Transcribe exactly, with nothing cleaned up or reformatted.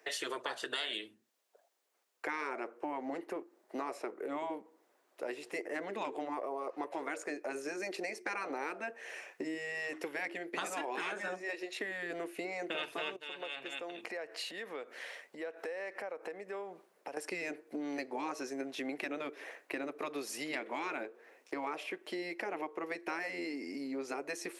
a partir daí? Cara, pô, muito... Nossa, eu... A gente tem... É muito louco, uma, uma, uma conversa que às vezes a gente nem espera nada e tu vem aqui me pedindo ordens e a gente, no fim, entra falando sobre uma questão criativa e até, cara, até me deu... Parece que um negócio assim dentro de mim querendo, querendo produzir agora. Eu acho que, cara, vou aproveitar e, e usar desse,